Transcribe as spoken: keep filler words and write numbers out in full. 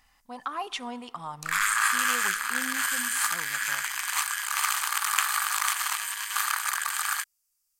When I joined the army, Celia was inconsolable.